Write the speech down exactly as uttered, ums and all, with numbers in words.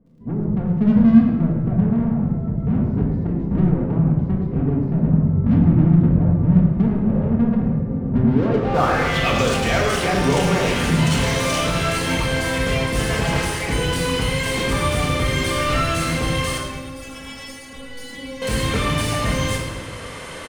Of the Derek and Romaine.